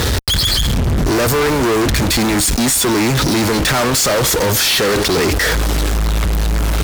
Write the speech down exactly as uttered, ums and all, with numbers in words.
Levering Road continues easterly, leaving town south of Sherritt Lake.